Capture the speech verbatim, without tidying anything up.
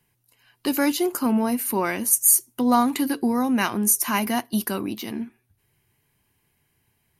The virgin Komoy forests belong to the Ural Mountains taiga ecoregion.